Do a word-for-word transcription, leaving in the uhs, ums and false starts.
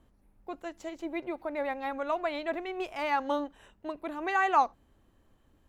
กูจะใช้ชีวิตอยู่คนเดียวยังไงบนโลกใบนี้โดยที่ไม่มีแอร์มึงมึงกูทำไม่ได้หรอก